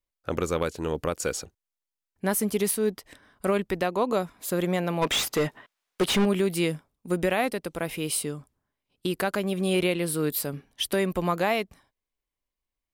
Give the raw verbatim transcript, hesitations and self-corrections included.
образовательного процесса. Нас интересует роль педагога в современном обществе, почему люди выбирают эту профессию и как они в ней реализуются, что им помогает